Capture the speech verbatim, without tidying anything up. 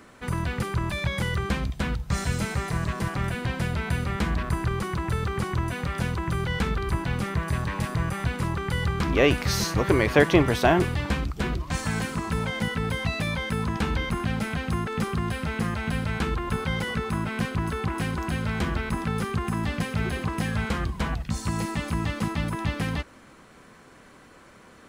Yikes, look at me, thirteen percent?